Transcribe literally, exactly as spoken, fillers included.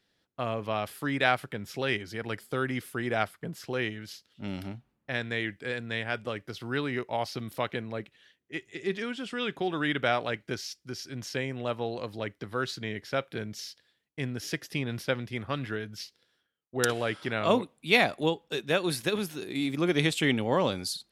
of uh, freed African slaves. He had like thirty freed African slaves, mm-hmm. and they and they had like this really awesome fucking like it, it. It was just really cool to read about like this this insane level of like diversity acceptance in the sixteen and seventeen hundreds, where like you know. Oh yeah, well that was that was the, if you look at the history of New Orleans.